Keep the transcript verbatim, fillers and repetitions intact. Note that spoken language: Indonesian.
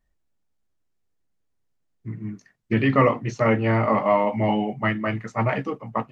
Mhm. Jadi kalau misalnya, eee eee, mau main-main ke sana itu tempatnya